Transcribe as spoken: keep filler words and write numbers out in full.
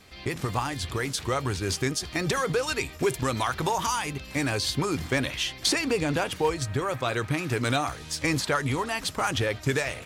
It provides great scrub resistance and durability with remarkable hide and a smooth finish. Save big on Dutch Boy's Durafighter paint at Menards and start your next project today.